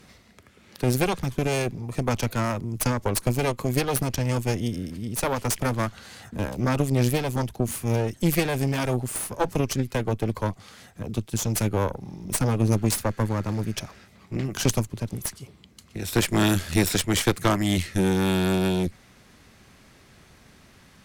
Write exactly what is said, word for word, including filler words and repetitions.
To jest wyrok, na który chyba czeka cała Polska. Wyrok wieloznaczeniowy i, i cała ta sprawa ma również wiele wątków i wiele wymiarów, oprócz tego tylko dotyczącego samego zabójstwa Pawła Adamowicza. Krzysztof Buternicki. Jesteśmy, jesteśmy świadkami yy...